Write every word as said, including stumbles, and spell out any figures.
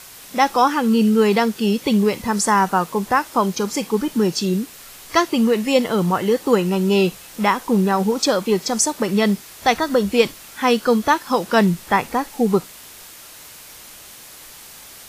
Đã có hàng nghìn người đăng ký tình nguyện tham gia vào công tác phòng chống dịch covid mười chín. Các tình nguyện viên ở mọi lứa tuổi ngành nghề đã cùng nhau hỗ trợ việc chăm sóc bệnh nhân tại các bệnh viện hay công tác hậu cần tại các khu vực.